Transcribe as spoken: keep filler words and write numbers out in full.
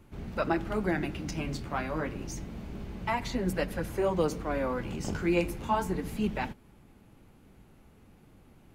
But my programming contains priorities. Actions that fulfill those priorities creates positive feedback.